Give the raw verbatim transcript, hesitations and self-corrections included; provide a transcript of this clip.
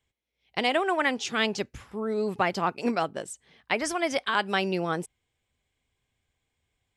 And I don't know what I'm trying to prove by talking about this. I just wanted to add my nuance.